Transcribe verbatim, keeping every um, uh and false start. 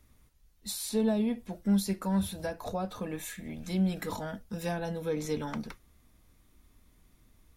Cela eut pour conséquence d'accroître le flux d'émigrants vers la Nouvelle-Zélande.